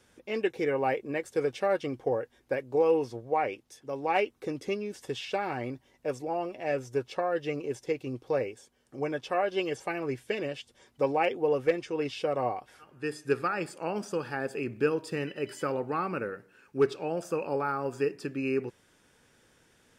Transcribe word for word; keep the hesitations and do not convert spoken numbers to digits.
indicator light next to the charging port that glows white. The light continues to shine as long as the charging is taking place. When the charging is finally finished, the light will eventually shut off. This device also has a built-in accelerometer, which also allows it to be able